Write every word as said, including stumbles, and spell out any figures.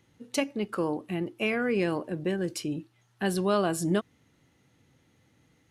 Technical and aerial ability, as well as knowledge